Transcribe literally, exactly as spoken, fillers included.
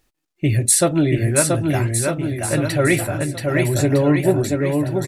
He had suddenly, he had suddenly, that, suddenly, that, and Tarifa, and Tarifa was an old woman, was an old woman.